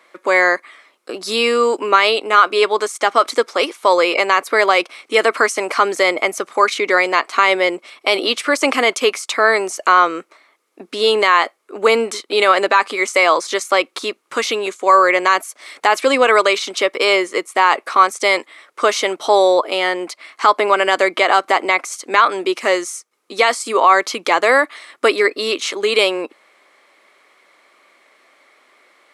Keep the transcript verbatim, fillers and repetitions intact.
where you might not be able to step up to the plate fully, and that's where like the other person comes in and supports you during that time, and and each person kind of takes turns um being that wind, you know, in the back of your sails, just like keep pushing you forward. And that's that's really what a relationship is. It's that constant push and pull and helping one another get up that next mountain, because yes, you are together, but you're each leading